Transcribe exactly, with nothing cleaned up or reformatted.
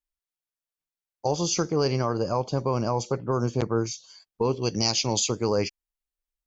Also circulating are the El Tiempo and El Espectador newspapers, both with national circulation.